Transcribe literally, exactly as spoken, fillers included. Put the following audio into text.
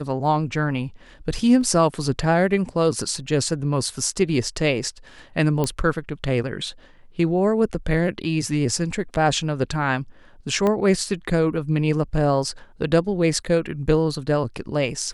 of a long journey, but he himself was attired in clothes that suggested the most fastidious taste and the most perfect of tailors. He wore with apparent ease the eccentric fashion of the time, the short-waisted coat of many lapels, the double waistcoat and billows of delicate lace.